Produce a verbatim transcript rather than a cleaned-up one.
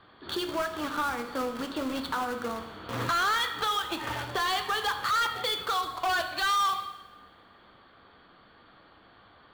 Keep working hard so we can reach our goal. I'm so excited for the obstacle course, y'all!